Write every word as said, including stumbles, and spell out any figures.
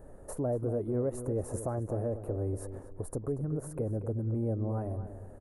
slaver that Eurystheus assigned to Hercules was to bring him the skin of the Nemean lion.